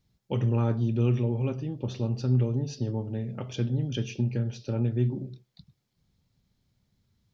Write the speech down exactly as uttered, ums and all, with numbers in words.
Od mládí byl dlouholetým poslancem Dolní sněmovny a předním řečníkem strany Whigů.